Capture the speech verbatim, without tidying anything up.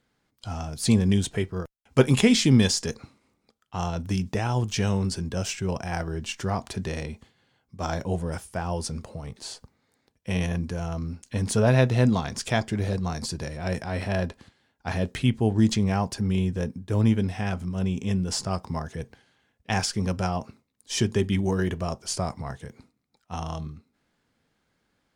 uh, seen a newspaper. But in case you missed it, uh, the Dow Jones Industrial Average dropped today by over a thousand points. And um, and so that had headlines, captured the headlines today. I, I had I had people reaching out to me that don't even have money in the stock market, asking about should they be worried about the stock market. Um,